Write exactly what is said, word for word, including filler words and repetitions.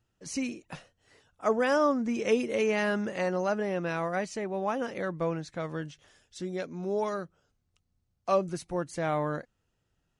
See, around the eight a.m. and eleven a.m. hour, I say, well, why not air bonus coverage so you get more of the sports hour?